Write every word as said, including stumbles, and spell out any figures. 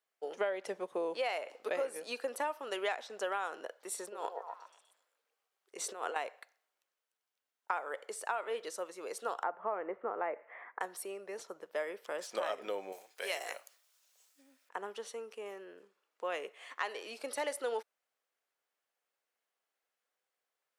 Very typical. Yeah, because behavior. You can tell from the reactions around that this is not, it's not like, outra- it's outrageous, obviously, but it's not abhorrent. It's not like, I'm seeing this for the very first it's time. It's not abnormal behavior. Yeah. And I'm just thinking, boy. And you can tell it's normal.